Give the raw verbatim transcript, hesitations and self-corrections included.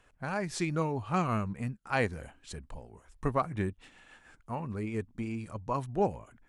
"I see no harm in either," said Polwarth, "provided only it be above board.